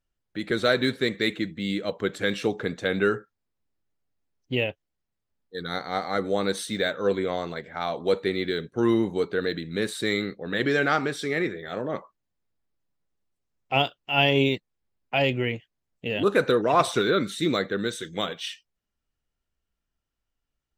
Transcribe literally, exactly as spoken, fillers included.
because I do think they could be a potential contender. Yeah. And I, I, I want to see that early on, like how what they need to improve, what they're maybe missing, or maybe they're not missing anything. I don't know. I I I agree. Yeah. Look at their roster; it doesn't seem like they're missing much.